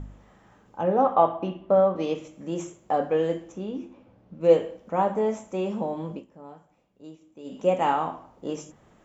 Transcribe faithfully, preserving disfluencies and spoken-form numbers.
a lot of people with disability will rather stay home because if they get out it's